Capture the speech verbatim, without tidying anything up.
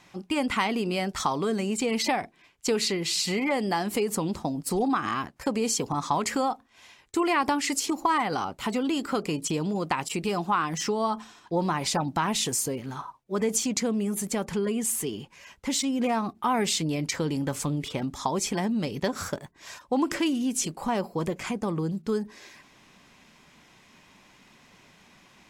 电台里面讨论了一件事儿，就是时任南非总统祖马特别喜欢豪车。茱莉亚当时气坏了，她就立刻给节目打去电话说，我马上八十岁了，我的汽车名字叫 Talisi， 它是一辆二十年车龄的丰田，跑起来美得很，我们可以一起快活地开到伦敦。